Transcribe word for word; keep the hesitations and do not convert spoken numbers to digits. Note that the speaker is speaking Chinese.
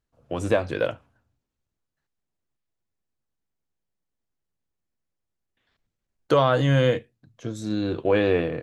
我是这样觉得啦。对啊，因为就是我也